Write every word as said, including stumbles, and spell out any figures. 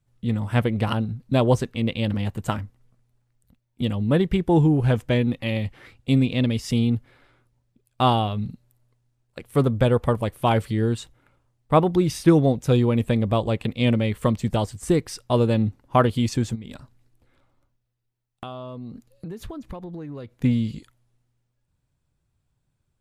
you know, haven't gotten, that wasn't into anime at the time. You know, many people who have been uh, in the anime scene, um, like for the better part of like five years, probably still won't tell you anything about like an anime from two thousand six other than Haruhi Suzumiya. Um, this one's probably like the